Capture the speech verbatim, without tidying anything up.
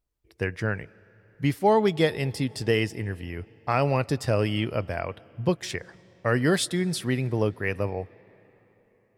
their journey. Before we get into today's interview, I want to tell you about Bookshare. Are your students reading below grade level?